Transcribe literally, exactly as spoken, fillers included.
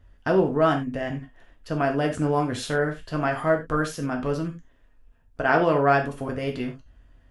I will run, then, till my legs no longer serve, till my heart bursts in my bosom. But I will arrive before they do.